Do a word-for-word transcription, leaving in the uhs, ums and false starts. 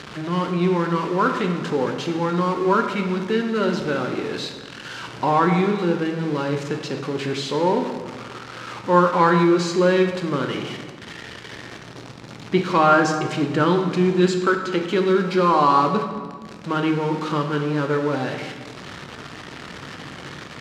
not, you are not working towards. You are not working within those values. Are you living a life that tickles your soul? Or are you a slave to money? Because if you don't do this particular job, money won't come any other way.